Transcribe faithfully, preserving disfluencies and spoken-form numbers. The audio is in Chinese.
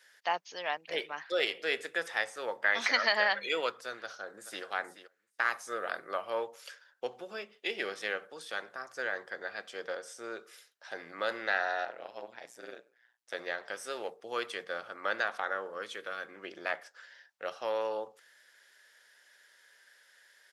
大自然对吗？对对，这个才是我刚才想要讲的，因为我真的很喜欢大自然，然后我不会，因为有些人不喜欢大自然，可能他觉得是很闷啊，然后还是怎样，可是我不会觉得很闷啊，反而我会觉得很 relax，然后